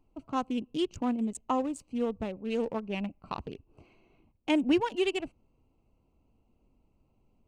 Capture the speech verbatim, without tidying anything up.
of coffee, and each one is always fueled by real organic coffee. And we want you to get a